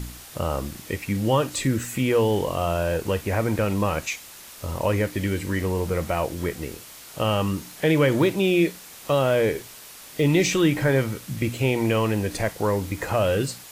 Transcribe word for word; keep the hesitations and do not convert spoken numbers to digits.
Um, if you want to feel uh, like you haven't done much, uh, all you have to do is read a little bit about Whitney. Um, anyway, Whitney uh, initially kind of became known in the tech world because